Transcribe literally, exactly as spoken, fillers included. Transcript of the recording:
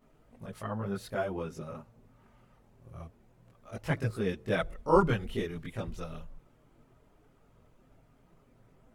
like Farmer, this guy was a, a, a technically adept urban kid who becomes a